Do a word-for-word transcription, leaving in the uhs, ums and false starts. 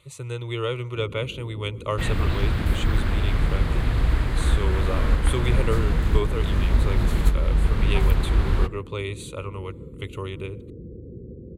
Yes, and then we arrived in Budapest and we went our separate ways because she was meeting friends. So was I. So we had our both our evenings. Like uh, for me, I went to a burger place. I don't know what Victoria did.